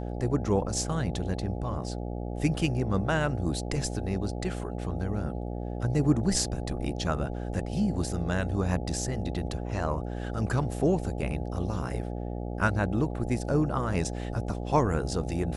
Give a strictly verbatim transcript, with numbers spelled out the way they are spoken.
they would draw aside to let him pass, thinking him a man whose destiny was different from their own. And they would whisper to each other that he was the man who had descended into hell and come forth again alive, and had looked with his own eyes at the horrors of the